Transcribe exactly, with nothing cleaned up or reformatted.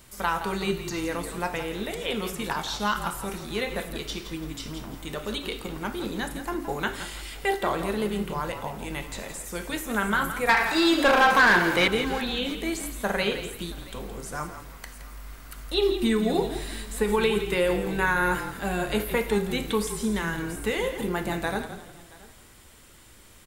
strato leggero sulla pelle e lo si lascia assorbire per dieci quindici minuti, dopodiché con una pilina si tampona per togliere l'eventuale olio in eccesso. E questa è una maschera idratante ed emoliente strepitosa. In più, se volete un uh, effetto detossinante, prima di andare a